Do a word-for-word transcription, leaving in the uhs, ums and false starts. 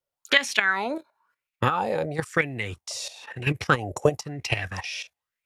Yes, Daryl. Hi, I'm your friend Nate, and I'm playing Quentin Tavish.